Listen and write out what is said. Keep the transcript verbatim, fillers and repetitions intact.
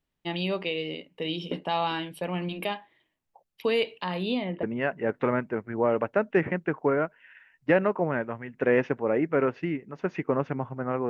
mi amigo que te dije que estaba enfermo en Minca, fue ahí en el tenía y actualmente es igual. Bastante gente juega, ya no como en el dos mil trece por ahí, pero sí, no sé si conoce más o menos algo